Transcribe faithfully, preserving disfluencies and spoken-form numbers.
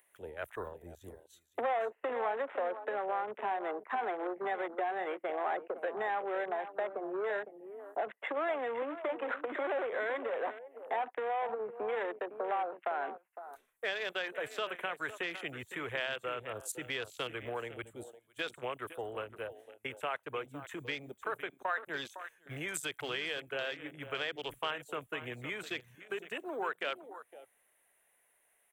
after all these years? Well, it's been wonderful. It's been a long time in coming. We've never done anything like it, but now we're in our second year of touring, and we think we really earned it. After all these years, it's a lot of fun. And, and I, I saw the conversation you two had on uh, C B S Sunday Morning, which was just wonderful. And uh, he talked about you two being the perfect partners musically, and uh, you, you've been able to find something in music that didn't work out.